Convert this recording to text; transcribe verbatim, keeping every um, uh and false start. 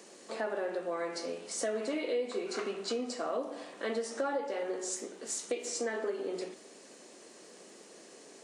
Covered under warranty. So we do urge you to be gentle and just guide it down and fit snugly into